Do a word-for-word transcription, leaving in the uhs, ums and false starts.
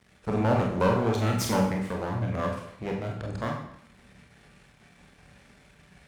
For the moment, Lowe was not smoking for long enough. He had not been harmed.